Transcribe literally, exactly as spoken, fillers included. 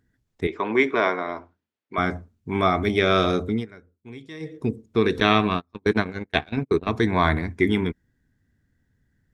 Thì không biết là, là mà mà bây giờ cũng như là con nít ấy, con- tôi là cha mà không thể nào ngăn cản tụi nó bên ngoài nữa, kiểu như mình